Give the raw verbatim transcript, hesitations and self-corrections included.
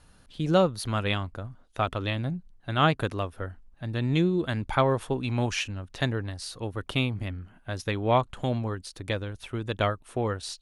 He loves Maryanka, thought Olenin, and I could love her. And a new and powerful emotion of tenderness overcame him as they walked homewards together through the dark forest.